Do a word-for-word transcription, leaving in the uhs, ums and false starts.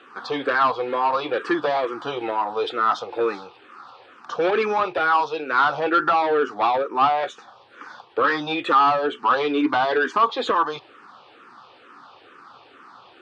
a two thousand model, even a two thousand two model that's nice and clean. twenty-one thousand nine hundred dollars while it lasts. Brand new tires, brand new batteries. Folks, this R V